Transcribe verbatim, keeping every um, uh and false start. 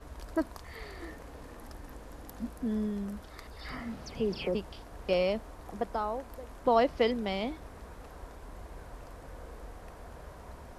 हम्म, ठीक है। ठीक है, बताओ। बॉय फिल्म में